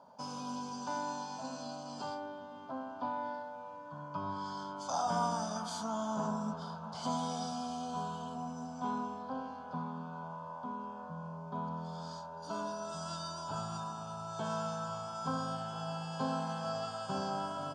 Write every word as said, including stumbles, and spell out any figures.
Far from pain.